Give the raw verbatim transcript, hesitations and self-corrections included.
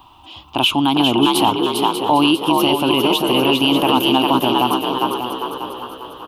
Tras un año de lucha, hoy, quince de febrero, se celebra el Día Internacional contra el Cáncer.